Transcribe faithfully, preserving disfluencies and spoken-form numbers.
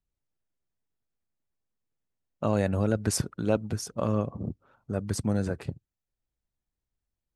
اه يعني هو لبس لبس اه لبس منى زكي.